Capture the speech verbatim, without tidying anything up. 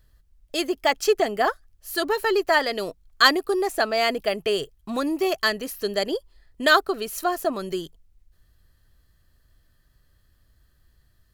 ఇది ఖచ్చితంగా శుభఫలితాలను అనుకున్న సమయానికంటే ముందే అందిస్తుందని నాకు విశ్వాసముంది.